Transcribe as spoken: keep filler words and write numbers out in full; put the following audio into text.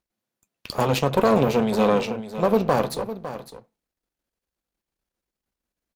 Ależ naturalne, że mi zależy, nawet bardzo.